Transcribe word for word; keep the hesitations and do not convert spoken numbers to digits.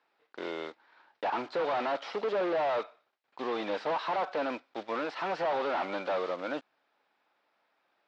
그 양적 완화 출구 전략으로 인해서 하락되는 부분을 상쇄하고도 남는다 그러면은